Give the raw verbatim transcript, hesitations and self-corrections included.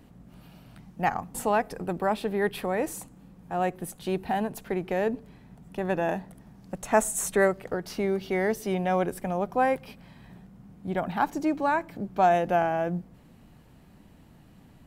Now, select the brush of your choice. I like this G pen, it's pretty good. Give it a, a test stroke or two here so you know what it's going to look like. You don't have to do black, but uh,